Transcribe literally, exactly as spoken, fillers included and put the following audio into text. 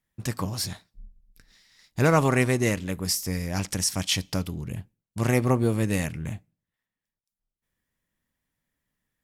Tante cose. E allora vorrei vederle queste altre sfaccettature. Vorrei proprio vederle.